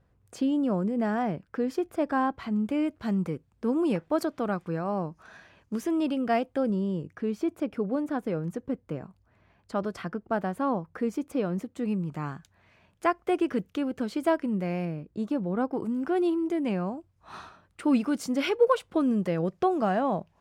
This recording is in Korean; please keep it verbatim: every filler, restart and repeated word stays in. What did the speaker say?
지인이 어느 날 글씨체가 반듯반듯 너무 예뻐졌더라고요. 무슨 일인가 했더니 글씨체 교본 사서 연습했대요. 저도 자극받아서 글씨체 연습 중입니다. 짝대기 긋기부터 시작인데 이게 뭐라고 은근히 힘드네요. 저 이거 진짜 해보고 싶었는데 어떤가요?